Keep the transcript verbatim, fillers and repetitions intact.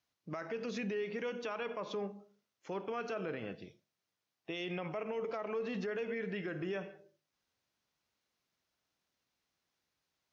बाकी तुसीं देख ही रहे हो चारे पासों फोटोआं चल रही हैं जी। तो नंबर नोट कर लो जी, जेड़े वीर दी गड्डी है